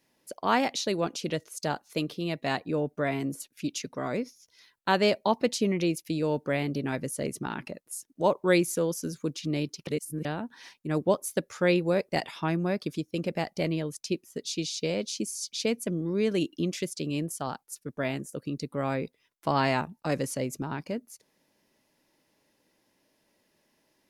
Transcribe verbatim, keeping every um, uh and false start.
I actually want you to start thinking about your brand's future growth. Are there opportunities for your brand in overseas markets? What resources would you need to get this there? You know, what's the pre-work, that homework? If you think about Danielle's tips that she's shared, she's shared some really interesting insights for brands looking to grow via overseas markets.